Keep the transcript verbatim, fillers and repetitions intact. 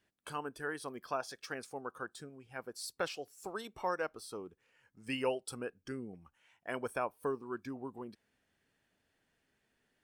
commentaries on the classic Transformer cartoon, we have a special three-part episode, The Ultimate Doom. And without further ado, we're going to